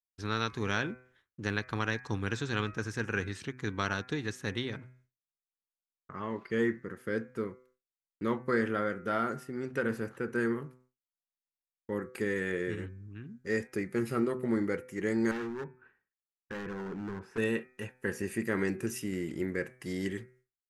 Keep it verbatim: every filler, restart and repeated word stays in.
persona natural, ya en la Cámara de Comercio solamente haces el registro que es barato y ya estaría. Ah, ok, perfecto. No, pues la verdad sí me interesa este tema porque Ujú. estoy pensando como invertir en algo, pero no sé específicamente si invertir.